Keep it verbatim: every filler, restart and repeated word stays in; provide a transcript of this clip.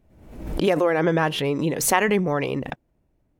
Yeah, Lauren, I'm imagining, you know, Saturday morning,